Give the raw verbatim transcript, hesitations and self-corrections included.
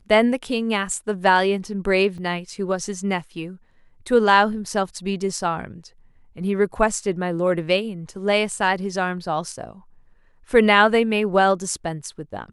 Then the king asked the valiant and brave knight, who was his nephew, to allow himself to be disarmed, and he requested my Lord Yvain to lay aside his arms also, for now they may well dispense with them.